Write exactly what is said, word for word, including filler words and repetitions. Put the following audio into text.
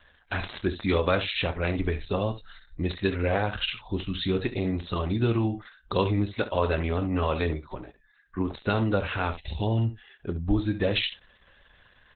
اسب سیاوش شبرنگ بهزاد مثل رخش خصوصیات انسانی داره و گاهی مثل آدمیان ناله میکنه. رستم در هفت خان بز دشت